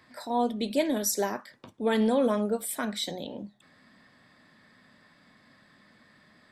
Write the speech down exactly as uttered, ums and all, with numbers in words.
called beginner's luck were no longer functioning.